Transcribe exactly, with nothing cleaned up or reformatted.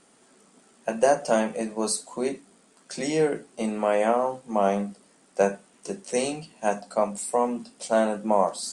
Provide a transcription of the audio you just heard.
At that time it was quite clear in my own mind that the thing had come from the planet Mars.